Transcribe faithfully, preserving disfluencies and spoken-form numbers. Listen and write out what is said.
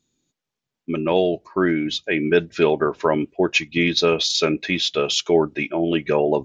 Manuel Cruz, a midfielder from Portuguesa Santista, scored the only goal of